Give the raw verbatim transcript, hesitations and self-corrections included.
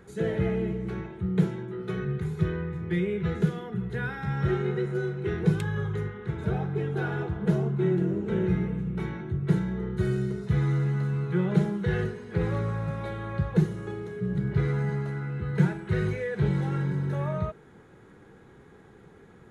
Say, baby's on the dime, baby's looking round, talking about walking away. Don't let go, got to give it one more.